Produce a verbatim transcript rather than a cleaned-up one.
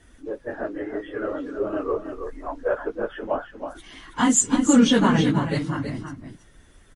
از این پروژه برای ما بفرمایید.